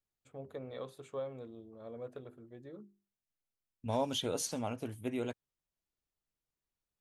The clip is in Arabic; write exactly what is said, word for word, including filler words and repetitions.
مش ممكن يقص شوية من العلامات اللي في الفيديو؟ ما هو مش هيقسم معلومات اللي في الفيديو، يقول لك